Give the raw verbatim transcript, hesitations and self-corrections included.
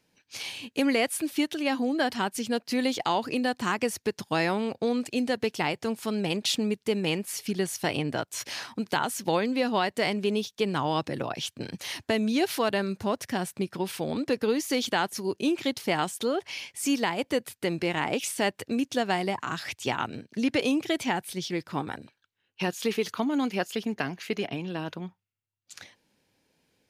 Im letzten Vierteljahrhundert hat sich natürlich auch in der Tagesbetreuung und in der Begleitung von Menschen mit Demenz vieles verändert. Und das wollen wir heute ein wenig genauer beleuchten. Bei mir vor dem Podcast-Mikrofon begrüße ich dazu Ingrid Ferstl. Sie leitet den Bereich seit mittlerweile acht Jahren. Liebe Ingrid, herzlich willkommen. Herzlich willkommen und herzlichen Dank für die Einladung.